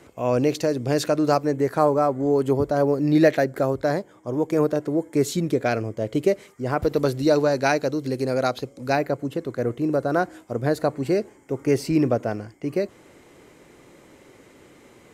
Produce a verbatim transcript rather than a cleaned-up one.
और नेक्स्ट है भैंस का दूध, आपने देखा होगा वो जो होता है वो नीला टाइप का होता है, और वो क्यों होता है तो वो केसिन के कारण होता है। ठीक है, यहाँ पे तो बस दिया हुआ है गाय का दूध, लेकिन अगर आपसे गाय का पूछे तो कैरोटीन बताना और भैंस का पूछे तो केसिन बताना। ठीक है।